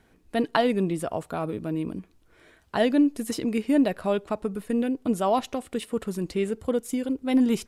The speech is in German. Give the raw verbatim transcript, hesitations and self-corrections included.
wenn Algen diese Aufgabe übernehmen. Algen, die sich im Gehirn der Kaulquappe befinden und Sauerstoff durch Photosynthese produzieren, wenn Licht